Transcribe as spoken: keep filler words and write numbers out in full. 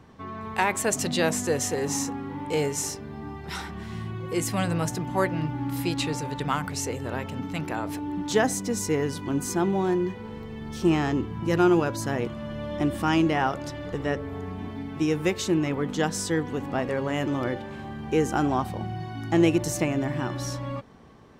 Access to justice is, is, is one of the most important features of a democracy that I can think of. Justice is when someone can get on a website and find out that the eviction they were just served with by their landlord is unlawful, and they get to stay in their house.